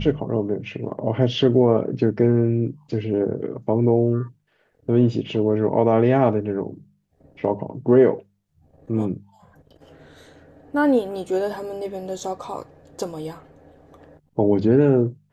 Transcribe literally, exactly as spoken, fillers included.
炙烤肉没有吃过，我还吃过，就跟就是房东他们一起吃过这种澳大利亚的这种烧烤 grill。嗯，那你你觉得他们那边的烧烤怎么样？哦我觉得。